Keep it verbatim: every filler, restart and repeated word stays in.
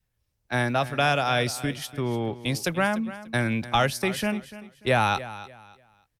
And after that, I switched to Instagram and ArtStation. Yeah.